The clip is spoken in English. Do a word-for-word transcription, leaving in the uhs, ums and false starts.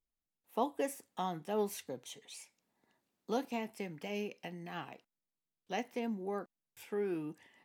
Focus on those scriptures. Look at them day and night. Let them work through